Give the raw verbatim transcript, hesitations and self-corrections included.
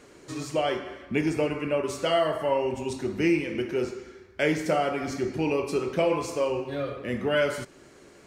It's like niggas don't even know the styrofoams was convenient because Ace-Time niggas can pull up to the corner store yeah. and grab some